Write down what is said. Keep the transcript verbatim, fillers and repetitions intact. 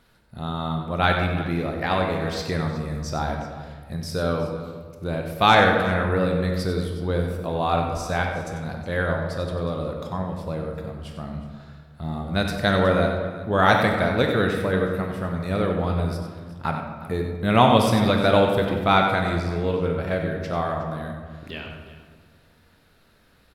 um, what I deem to be like alligator skin on the inside. And so that fire kind of really mixes with a lot of the sap that's in that barrel. So that's where a lot of the caramel flavor comes from. Um, and that's kind of where that, where I think that licorice flavor comes from. And the other one is, I, it, it almost seems like that Old fifty-five kind of uses a little bit of a heavier char on there. Yeah.